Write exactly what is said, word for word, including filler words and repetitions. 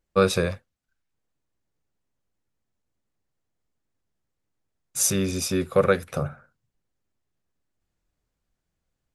ese. Sí, sí, sí, correcto.